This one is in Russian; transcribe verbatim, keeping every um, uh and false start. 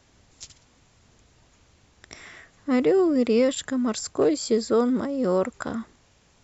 орел и решка морской сезон майорка